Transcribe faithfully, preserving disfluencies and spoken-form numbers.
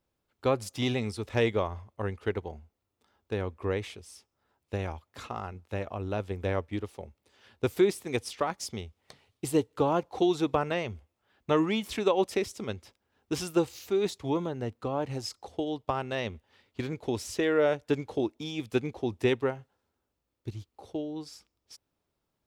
God's dealings with Hagar are incredible. They are gracious. They are kind. They are loving. They are beautiful. The first thing that strikes me is that God calls her by name. Now read through the Old Testament. This is the first woman that God has called by name. He didn't call Sarah, didn't call Eve, didn't call Deborah, but he calls